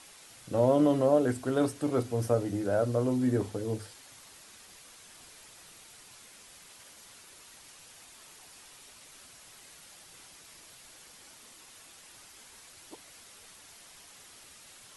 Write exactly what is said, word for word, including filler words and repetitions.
No, no, no, la escuela es tu responsabilidad, no los videojuegos.